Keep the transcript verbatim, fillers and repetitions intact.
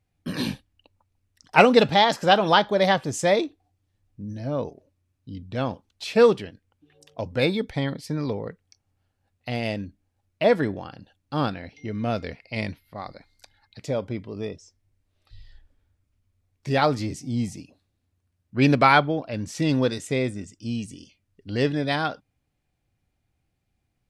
I don't get a pass because I don't like what they have to say? No, you don't. Children, obey your parents in the Lord, and everyone honor your mother and father. I tell people this. Theology is easy. Reading the Bible and seeing what it says is easy. Living it out,